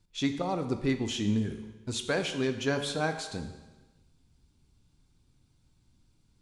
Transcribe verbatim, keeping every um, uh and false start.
She thought of the people she knew, especially of Jeff Saxton.